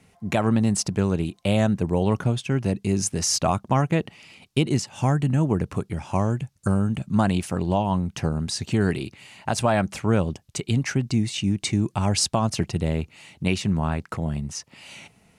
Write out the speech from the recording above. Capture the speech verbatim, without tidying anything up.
government instability and the roller coaster that is this stock market, it is hard to know where to put your hard-earned money for long-term security. That's why I'm thrilled to introduce you to our sponsor today, Nationwide Coins.